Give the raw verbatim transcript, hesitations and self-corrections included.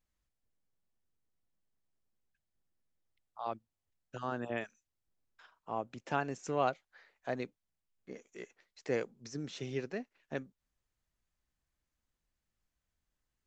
Abi bir tane abi bir tanesi var. Yani e, e, işte bizim şehirde hani